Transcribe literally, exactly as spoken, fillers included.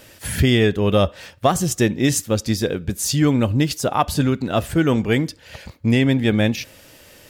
fehlt oder was es denn ist, was diese Beziehung noch nicht zur absoluten Erfüllung bringt, nehmen wir Menschen